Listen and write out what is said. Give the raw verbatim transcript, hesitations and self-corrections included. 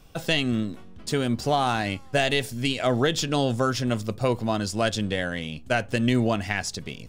Nothing to imply that if the original version of the Pokemon is legendary, that the new one has to be.